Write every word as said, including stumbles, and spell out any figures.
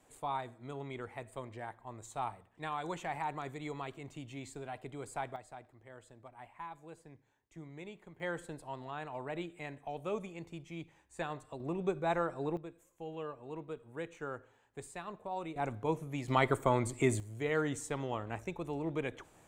five millimeter headphone jack on the side. Now I wish I had my VideoMic N T G so that I could do a side-by-side comparison, but I have listened to many comparisons online already, and although the N T G sounds a little bit better, a little bit fuller, a little bit richer, the sound quality out of both of these microphones is very similar, and I think with a little bit of